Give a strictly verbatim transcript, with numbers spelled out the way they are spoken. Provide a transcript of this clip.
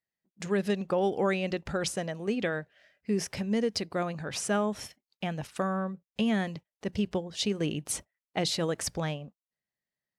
driven, goal-oriented person and leader who's committed to growing herself and the firm and the people she leads, as she'll explain.